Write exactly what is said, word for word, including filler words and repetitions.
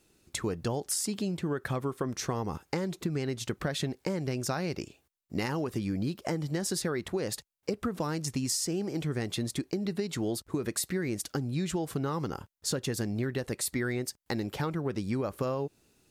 to adults seeking to recover from trauma and to manage depression and anxiety. Now, with a unique and necessary twist, it provides these same interventions to individuals who have experienced unusual phenomena, such as a near-death experience, an encounter with a U F O,